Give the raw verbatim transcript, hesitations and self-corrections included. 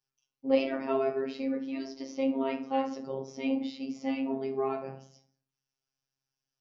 Later, however, she refused to sing light classical, saying she sang only ragas.